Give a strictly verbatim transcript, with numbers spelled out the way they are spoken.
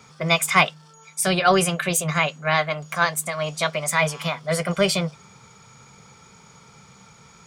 the next height. So you're always increasing height rather than constantly jumping as high as you can. There's a completion